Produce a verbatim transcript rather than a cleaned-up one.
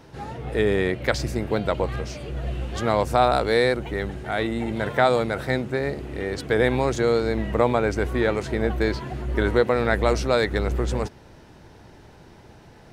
eh, casi cincuenta potros. Es una gozada ver que hay mercado emergente, eh, esperemos, yo en broma les decía a los jinetes que les voy a poner una cláusula de que en los próximos